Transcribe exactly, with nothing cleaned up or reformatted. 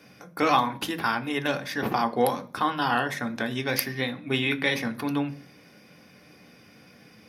格昂皮塔内勒是法国康纳尔省的一个市镇，位于该省中东。